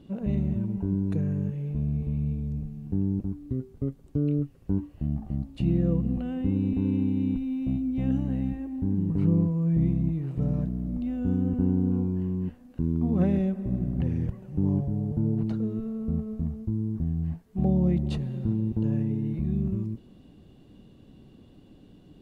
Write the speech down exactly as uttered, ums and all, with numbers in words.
em cày chiều nay nhớ em rồi và nhớ áo em đẹp màu thơ môi tràn đầy ước.